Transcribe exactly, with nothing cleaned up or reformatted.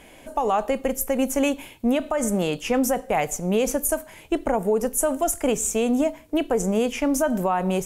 Палатой представителей не позднее, чем за пять месяцев и проводится в воскресенье не позднее, чем за два месяца.